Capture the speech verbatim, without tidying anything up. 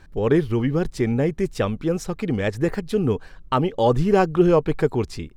পরের রবিবার চেন্নাইতে চ্যাম্পিয়নস হকির ম্যাচ দেখার জন্য আমি অধীর আগ্রহে অপেক্ষা করছি।